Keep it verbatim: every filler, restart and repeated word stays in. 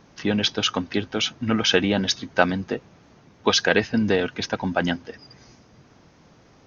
estos conciertos no lo serían estrictamente, pues carecen de orquesta acompañante.